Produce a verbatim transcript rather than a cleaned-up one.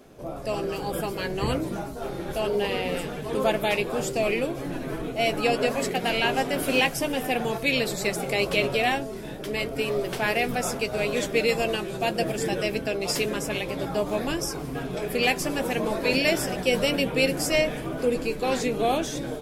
των Οθωμανών, των, ε, του βαρβαρικού στόλου, ε, διότι όπως καταλάβατε φυλάξαμε θερμοπύλες ουσιαστικά η Κέρκυρα, με την παρέμβαση και του Αγίου Σπυρίδωνα που πάντα προστατεύει το νησί μας αλλά και τον τόπο μας. Φυλάξαμε θερμοπύλες και δεν υπήρξε τουρκικό ζυγός.